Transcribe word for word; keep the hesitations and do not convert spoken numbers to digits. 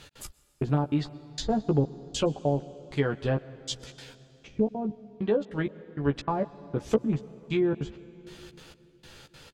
is not easily accessible to so-called care debtors. Sean Industry retired for thirty years